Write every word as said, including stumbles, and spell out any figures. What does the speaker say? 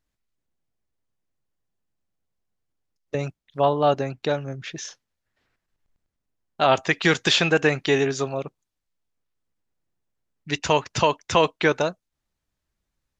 Denk, vallahi denk gelmemişiz. Artık yurt dışında denk geliriz umarım. Bir Tok Tok Tokyo'da.